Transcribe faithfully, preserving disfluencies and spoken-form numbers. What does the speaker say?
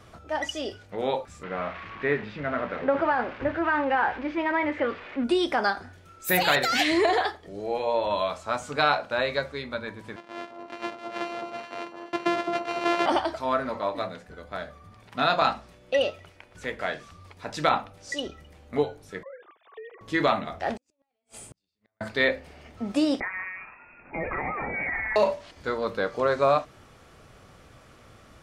が C。お、さすが。で自信がなかったらろくばん。ろくばんが自信がないんですけど D かな。正解です。おお、さすが大学院まで出てる。変わるのかわかんないですけど、はい。ななばん A。正解。はちばん C。お、正解。きゅうばんがなくて D。お、ということでこれが